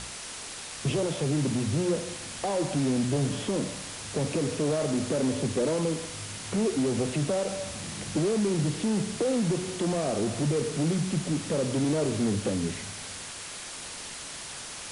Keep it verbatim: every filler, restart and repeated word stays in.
Jonas Savimbi dizia, alto e em bom som, com aquele seu ar de eterno super-homem, que, e eu vou citar, o homem de sim tem de tomar o poder político para dominar os montanhos.